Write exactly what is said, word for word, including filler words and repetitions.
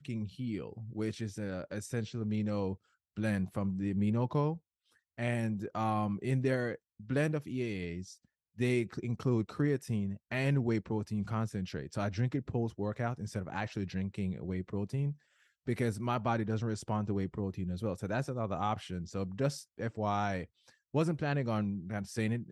heal, which is a essential amino blend from the AminoCo. And um, in their blend of E A As, they include creatine and whey protein concentrate. So I drink it post-workout instead of actually drinking whey protein because my body doesn't respond to whey protein as well. So that's another option. So just F Y I, wasn't planning on saying it